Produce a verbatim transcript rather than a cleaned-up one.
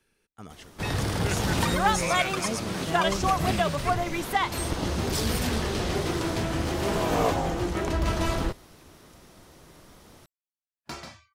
I'm not sure. You're up, Letty! We've got a short window before they reset!